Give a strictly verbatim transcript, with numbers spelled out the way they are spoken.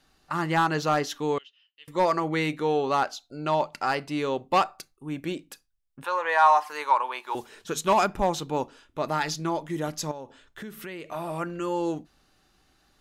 And Januzaj scores. They've got an away goal. That's not ideal. But we beat Villarreal after they got an away goal. So it's not impossible, but that is not good at all. Kufre, oh no.